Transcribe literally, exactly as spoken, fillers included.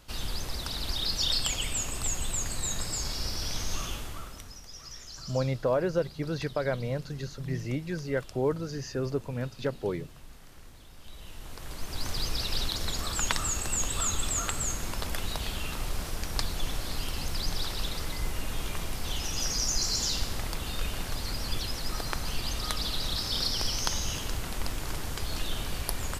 Monitore os arquivos de pagamento de subsídios e acordos e seus documentos de apoio.